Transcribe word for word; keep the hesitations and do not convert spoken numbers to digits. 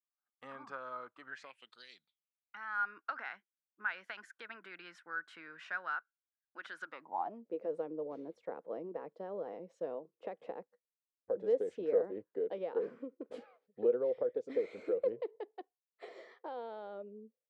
and oh. uh, give yourself a grade. Um, okay. My Thanksgiving duties were to show up, which is a big one because I'm the one that's traveling back to L A. So check, check. Participation this year, trophy. Good. Uh, yeah. Literal participation trophy. um,